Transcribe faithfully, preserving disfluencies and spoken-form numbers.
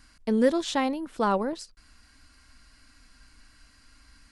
and little shining flowers?